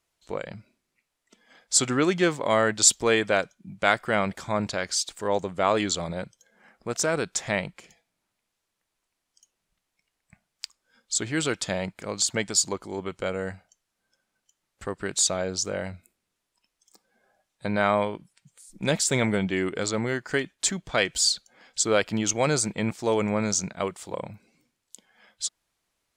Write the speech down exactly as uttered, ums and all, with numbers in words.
display. So to really give our display that background context for all the values on it, let's add a tank. So here's our tank. I'll just make this look a little bit better. Appropriate size there. And now, next thing I'm going to do is I'm going to create two pipes so that I can use one as an inflow and one as an outflow.